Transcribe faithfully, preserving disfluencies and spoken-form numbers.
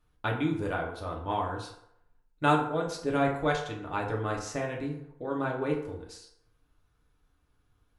I knew that I was on Mars. Not once did I question either my sanity or my wakefulness.